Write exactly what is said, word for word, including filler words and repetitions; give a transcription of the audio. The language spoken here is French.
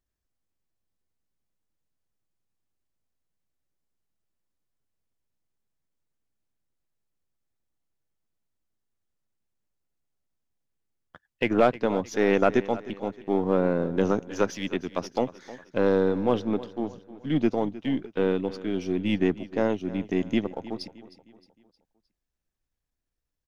Exactement, c'est la détente qui compte pour euh, les, ac- les activités de passe-temps. Euh, moi, je me trouve plus détendu euh, lorsque je lis des bouquins, je lis des livres au quotidien.